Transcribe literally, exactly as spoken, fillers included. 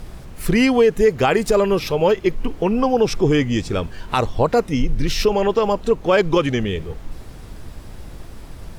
ফ্রিওয়েতে গাড়ি চালানোর সময় একটু অন্যমনস্ক হয়ে গিয়েছিলাম আর হঠাৎই দৃশ্যমানতা মাত্র কয়েক গজ নেমে এলো।